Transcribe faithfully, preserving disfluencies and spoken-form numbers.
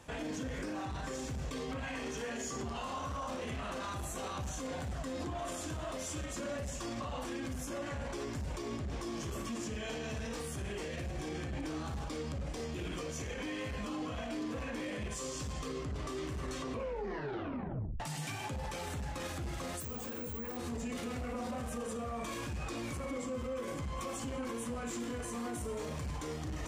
Będzie grać, będziesz moja na zawsze. Głośno krzyczeć o tym chcę. Wszystkie dzielce jedyna, tylko ciebie jedną będę mieć. Słuchajcie, wyzwującą, dziękujemy wam bardzo za, za to, że wy właśnie wysłaliście mi es em esy.